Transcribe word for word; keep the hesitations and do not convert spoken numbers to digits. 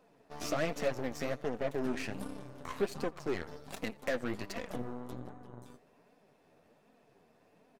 Science has an example of evolution crystal clear in every detail.